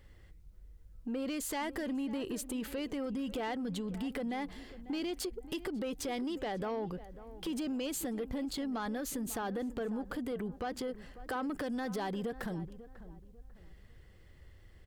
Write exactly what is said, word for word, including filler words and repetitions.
मेरे सैहकर्मी दे इस्तीफे ते ओह्दी गैर मजूदगी कन्नै मेरे च इक बेचैनी पैदा होग की जे में संगठन च मानव संसाधन प्रमुख दे रूपा च कम्म करना जारी रक्खङ।